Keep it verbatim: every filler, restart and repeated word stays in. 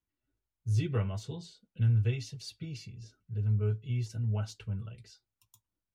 Zebra mussels, an invasive species, live in both East and West Twin Lakes.